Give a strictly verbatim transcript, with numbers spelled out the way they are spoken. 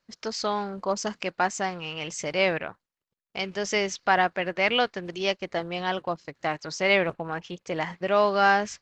Estos son cosas que pasan en el cerebro. Entonces, para perderlo tendría que también algo afectar tu cerebro, como dijiste, las drogas